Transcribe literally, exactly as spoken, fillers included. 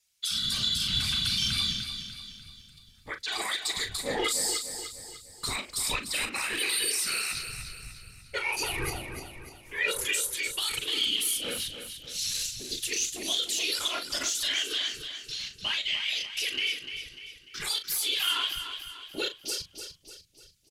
Und der heutige Gruß kommt von der Marise. Das ist die Marise. Ich wollte hier unterstellen, meine Enkelin, Lucia.